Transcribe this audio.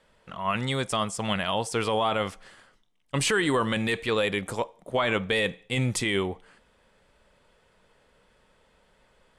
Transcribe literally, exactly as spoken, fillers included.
on you, it's on someone else. There's a lot of, I'm sure you were manipulated cl- quite a bit into